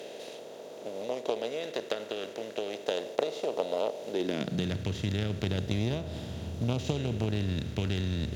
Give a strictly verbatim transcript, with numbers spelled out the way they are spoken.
muy conveniente, tanto desde el punto de vista del precio como de la, de la posibilidad de operatividad, no solo por el, por el